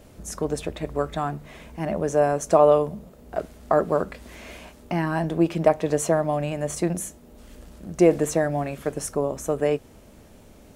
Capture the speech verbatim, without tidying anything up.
school district had worked on, and it was a Stallo artwork. And we conducted a ceremony, and the students did the ceremony for the school. So they